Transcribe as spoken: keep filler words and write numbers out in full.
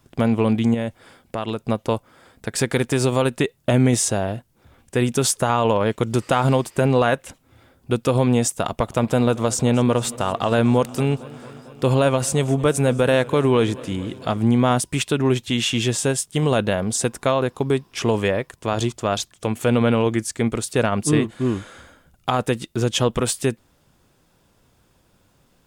v Londýně pár let na to, tak se kritizovaly ty emise, který to stálo, jako dotáhnout ten led do toho města a pak tam ten led vlastně jenom roztál. Ale Morton tohle vlastně vůbec nebere jako důležitý a vnímá spíš to důležitější, že se s tím ledem setkal jakoby člověk tváří v tvář v tom fenomenologickém prostě rámci mm, mm. a teď začal prostě